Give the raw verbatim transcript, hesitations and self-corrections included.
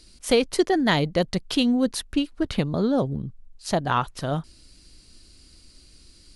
"Say to the knight that the king would speak with him alone," said Arthur.